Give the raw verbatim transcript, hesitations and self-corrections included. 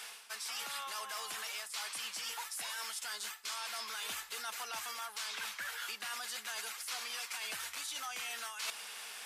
No those in the S R T G. Say I'm a stranger, no I don't blame you. Then I pull off in my Wrangler. These diamonds just dangle, sell me a can you. Bitch you know you ain't no